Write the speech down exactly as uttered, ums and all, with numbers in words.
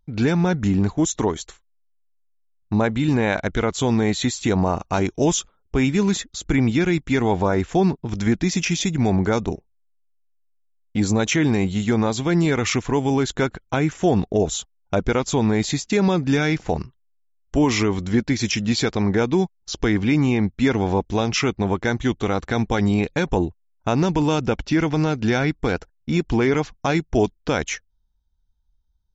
для мобильных устройств. Мобильная операционная система iOS появилась с премьерой первого iPhone в две тысячи седьмом году. Изначально ее название расшифровывалось как iPhone о эс, операционная система для iPhone. Позже, в две тысячи десятом году, с появлением первого планшетного компьютера от компании Apple, она была адаптирована для iPad и плееров iPod Touch.